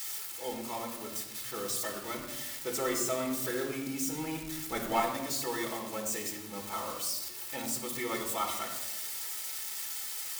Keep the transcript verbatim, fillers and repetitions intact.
Old comic with her Spider-Gwen that's already selling fairly decently. Like, why make a story on Gwen Stacy with no powers? And it's supposed to be like a flashback.